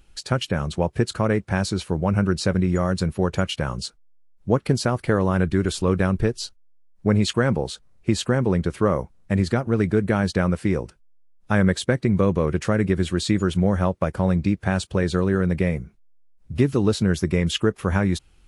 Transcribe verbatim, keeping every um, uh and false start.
touchdowns while Pitts caught eight passes for one hundred seventy yards and four touchdowns. What can South Carolina do to slow down Pitts? When he scrambles, he's scrambling to throw, and he's got really good guys down the field. I am expecting Bobo to try to give his receivers more help by calling deep pass plays earlier in the game. Give the listeners the game script for how you